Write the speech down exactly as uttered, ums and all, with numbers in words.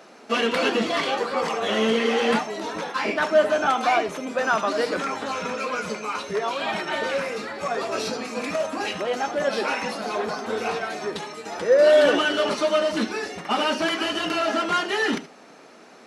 Aí tá pensando não, vai, isso não vem não, vai ver que vai na coisa. Eh, mano, sobrou. Abasai de de zamani.